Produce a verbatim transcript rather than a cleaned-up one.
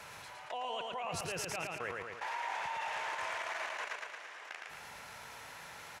all across this country.